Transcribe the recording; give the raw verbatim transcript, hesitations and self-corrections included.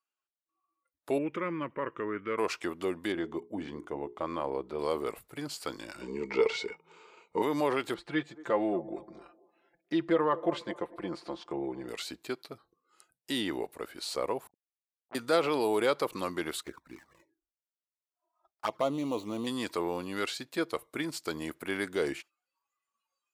По утрам на парковой дорожке вдоль берега узенького канала Делавэр в Принстоне, Нью-Джерси, вы можете встретить кого угодно. И первокурсников Принстонского университета, и его профессоров, и даже лауреатов Нобелевских премий. А помимо знаменитого университета в Принстоне и в прилегающих